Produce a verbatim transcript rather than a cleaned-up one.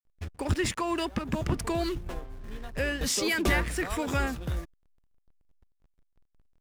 Kortingscode op uh, bob punt com. Uh, C N dertig voor... Uh,